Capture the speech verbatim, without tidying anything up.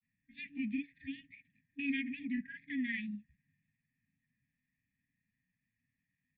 L'île du district est la ville de Cossonay.